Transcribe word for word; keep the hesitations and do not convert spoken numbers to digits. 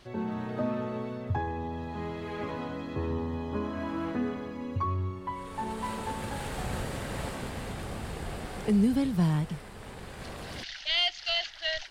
Une nouvelle vague.